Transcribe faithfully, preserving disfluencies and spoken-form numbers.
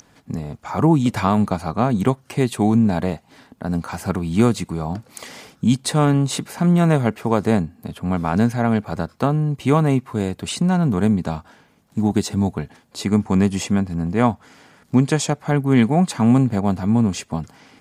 네, 바로 이 다음 가사가 이렇게 좋은 날에 라는 가사로 이어지고요. 이천십삼 년에 발표가 된 네, 정말 많은 사랑을 받았던 비원에이포의 또 신나는 노래입니다. 이 곡의 제목을 지금 보내주시면 되는데요. 문자샵 팔구일공, 장문 백 원, 단문 오십 원,